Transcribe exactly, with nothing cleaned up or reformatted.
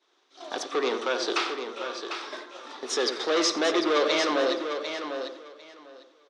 That's pretty impressive, pretty impressive. It says place Metagrow animal.